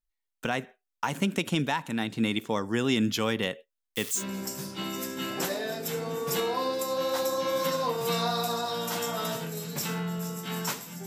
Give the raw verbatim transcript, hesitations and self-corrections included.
But I, I think they came back in nineteen eighty-four, really enjoyed it. It's...